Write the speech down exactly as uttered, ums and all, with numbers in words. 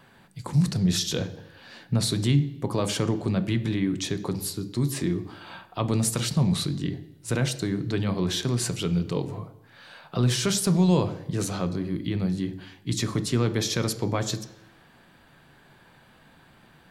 І кому там іще? На суді, поклавши руку на Біблію чи Конституцію, або на страшному суді. Зрештою, до нього лишилося вже недовго. Але що ж це було, я згадую іноді, і чи хотіла б я ще раз побачити